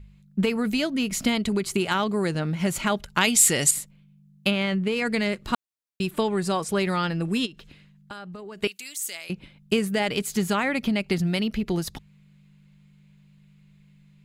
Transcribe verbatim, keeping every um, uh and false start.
They revealed the extent to which the algorithm has helped ISIS, and they are going to publish the full results later on in the week. Uh, but what they do say is that its desire to connect as many people as possible